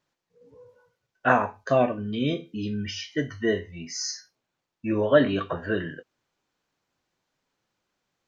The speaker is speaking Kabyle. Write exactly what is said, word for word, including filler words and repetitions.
Aεeṭṭar-nni yemmekta-d bab-is, yuɣal yeqbel.